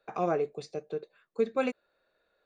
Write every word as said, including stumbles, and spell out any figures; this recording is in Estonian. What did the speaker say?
avalikustatud, kuid politsei